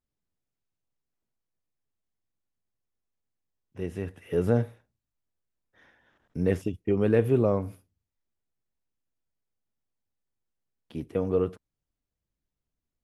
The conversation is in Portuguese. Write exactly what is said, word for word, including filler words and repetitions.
Tem certeza? Nesse filme ele é vilão. Que tem um garoto.